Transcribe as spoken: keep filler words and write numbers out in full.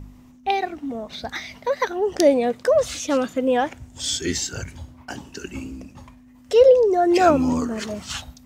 hermosa. Estamos acá con un señor. ¿Cómo se llama, señor? César Antolín. Qué lindo nombre.